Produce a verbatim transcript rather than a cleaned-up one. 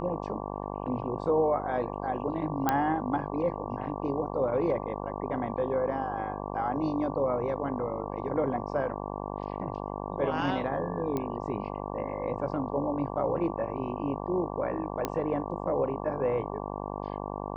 mucho, incluso a, a álbumes más, más viejos, más antiguos todavía, que prácticamente yo era, estaba niño todavía cuando ellos los lanzaron. Pero en Wow. general, sí, eh, esas son como mis favoritas. ¿Y, y tú, cuál, cuál serían tus favoritas de ellos?